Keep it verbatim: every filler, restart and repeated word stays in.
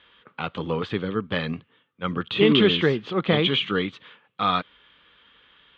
at the lowest they've ever been. Number two interest is rates. Okay. Interest rates. Uh,